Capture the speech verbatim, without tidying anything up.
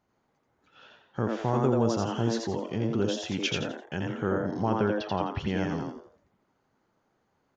Her father was a high school English teacher and her mother taught piano.